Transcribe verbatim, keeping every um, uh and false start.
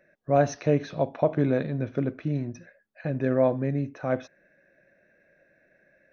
Rice cakes are popular in the Philippines, and there are many types.